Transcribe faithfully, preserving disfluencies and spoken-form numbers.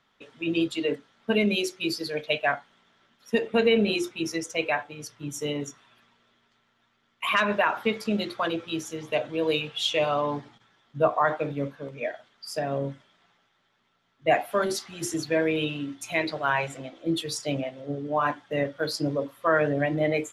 we need you to put in these pieces or take out, put in these pieces, take out these pieces. Have about fifteen to twenty pieces that really show the arc of your career. So that first piece is very tantalizing and interesting, and we want the person to look further. And then it's